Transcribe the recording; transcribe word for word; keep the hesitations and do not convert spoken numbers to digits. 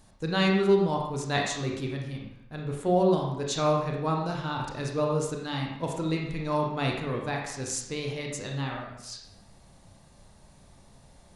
The name Little Mock was naturally given him, and before long the child had won the heart as well as the name of the limping old maker of axes, spearheads and arrows.